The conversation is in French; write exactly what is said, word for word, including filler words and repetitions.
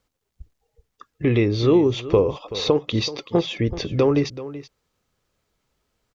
Les zoospores s'enquistent ensuite dans les